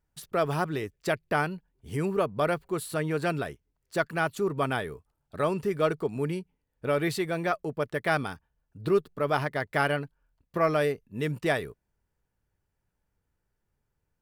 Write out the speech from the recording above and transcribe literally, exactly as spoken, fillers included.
यस प्रभावले चट्टान, हिउँ र बरफको संयोजनलाई चकनाचुर बनायो, रौन्थीगढको मुनि र ऋषिगङ्गा उपत्यकामा द्रुत प्रवाहका कारण प्रलय निम्त्यायो।